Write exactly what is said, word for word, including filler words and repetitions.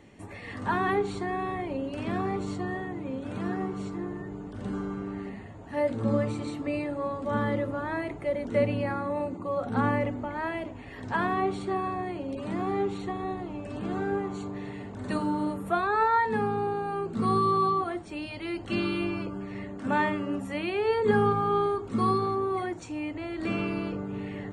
आशाएं आशाएं आशाएं हर कोशिश में हो वार वार कर दरियाओं को आर पार। आशाएं आशाएं आश तूफानों को चीर के मंजिलों को छीन ले।